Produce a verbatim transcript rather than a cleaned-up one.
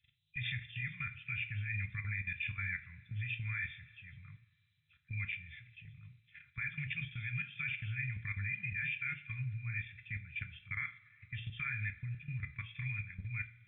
эффективно с точки зрения управления человеком, весьма эффективно, очень эффективно. Поэтому чувство вины с точки зрения управления, я считаю, что оно более эффективно, чем страх, и социальная культура, построенная более